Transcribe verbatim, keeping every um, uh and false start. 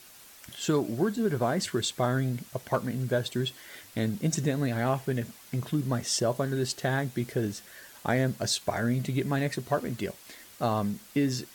So, words of advice for aspiring apartment investors, and incidentally, I often include myself under this tag because I am aspiring to get my next apartment deal, um, is